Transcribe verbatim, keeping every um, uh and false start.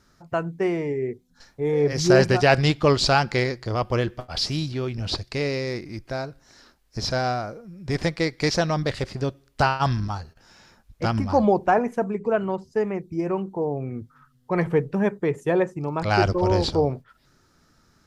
bastante eh, Esa es de vieja. Jack Nicholson que, que va por el pasillo y no sé qué y tal. Esa, dicen que, que esa no ha envejecido tan mal, Es tan que mal. como tal, esa película no se metieron con, con efectos especiales, sino más que Claro, por todo eso.